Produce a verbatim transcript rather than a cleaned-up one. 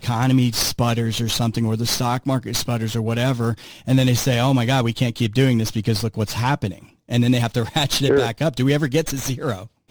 economy sputters or something, or the stock market sputters or whatever, and then they say, oh my God, we can't keep doing this because look what's happening. And then they have to ratchet sure. it back up. Do we ever get to zero?